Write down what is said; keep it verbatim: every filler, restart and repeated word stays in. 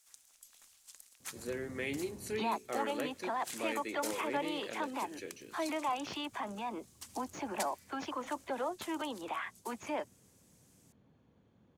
The remaining three are elected by the already elected judges. 헐릉 아이씨 방면 우측으로 도시고속도로 출구입니다. 우측.